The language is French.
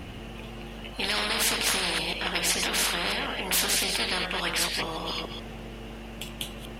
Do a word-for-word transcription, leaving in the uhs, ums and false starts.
Il a en effet créé, avec ses deux frères, une société d'import-export.